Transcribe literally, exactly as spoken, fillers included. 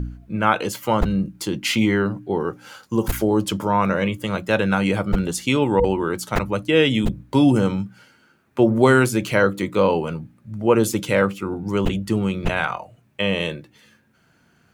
not as fun to cheer or look forward to Braun or anything like that. And now you have him in this heel role where it's kind of like, yeah, you boo him, but where does the character go? And what is the character really doing now? And